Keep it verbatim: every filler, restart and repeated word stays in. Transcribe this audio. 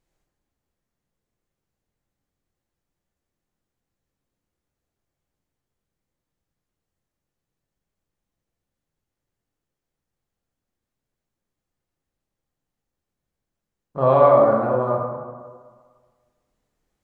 اه، يعني هو